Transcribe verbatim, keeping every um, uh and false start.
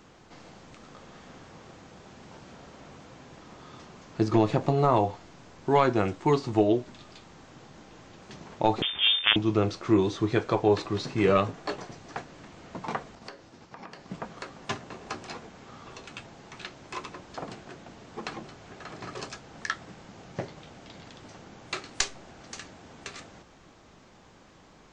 It's gonna happen now. Right then, first of all, okay, we'll do them screws. We have a couple of screws here.